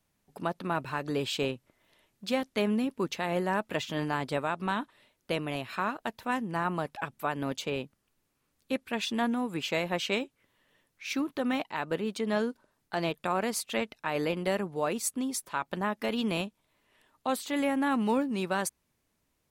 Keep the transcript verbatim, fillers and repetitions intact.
મતમાં ભાગ લેશે, જ્યાં તેમને પૂછાયેલા પ્રશ્નના જવાબમાં તેમણે હા અથવા ના મત આપવાનો છે. એ પ્રશ્નનો વિષય હશે, શું તમે એબરિજિનલ અને ટોરેસ સ્ટ્રેટ આઇલેન્ડર વોઇસની સ્થાપના કરીને ઓસ્ટ્રેલિયાના મૂળ નિવાસ